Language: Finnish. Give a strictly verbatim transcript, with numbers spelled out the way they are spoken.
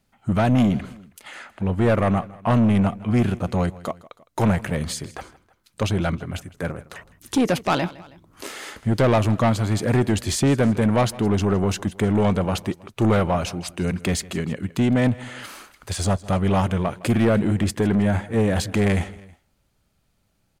Hyvä niin. Mulla on vieraana Anniina Virtatoikka Konecranesilta. Tosi lämpimästi tervetuloa. Kiitos paljon. Me jutellaan sun kanssa siis erityisesti siitä, miten vastuullisuuden voisi kytkeä luontevasti tulevaisuustyön keskiön ja ytimeen. Tässä saattaa vilahdella kirjainyhdistelmiä, E S G,